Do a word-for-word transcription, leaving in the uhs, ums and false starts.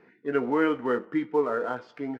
in a world where people are asking,